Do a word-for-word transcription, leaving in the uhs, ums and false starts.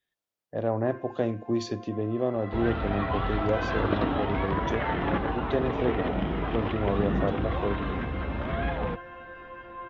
Era un'epoca in cui se ti venivano a dire che non potevi essere uno fuorilegge, tu te ne fregavi, continuavi a fare la corrida.